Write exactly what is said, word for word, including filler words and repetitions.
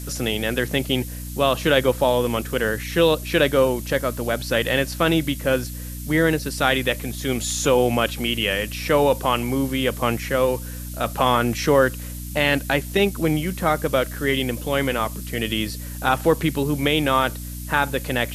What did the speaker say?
listening and they're thinking, well, should I go follow them on Twitter? Should, should I go check out the website? And it's funny because we're in a society that consumes so much media. It's show upon movie, upon show, upon short. And I think when you talk about creating employment opportunities uh, for people who may not have the connection